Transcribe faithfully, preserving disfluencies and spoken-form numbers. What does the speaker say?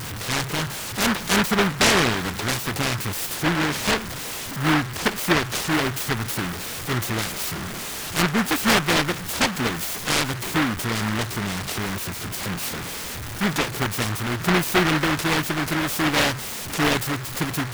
Jessica, and Anthony Boyd, graphic artist, who will help you put your creativity into action. And we just heard there that toddlers are the key to unlocking our creative potential. You've got kids, Anthony. Can you see them being creative, and can you see their creativity